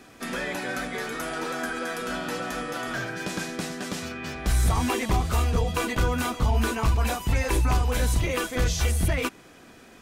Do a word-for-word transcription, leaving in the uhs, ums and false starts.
Somebody back and open the door, now coming up on the place floor with a scale fish, she say.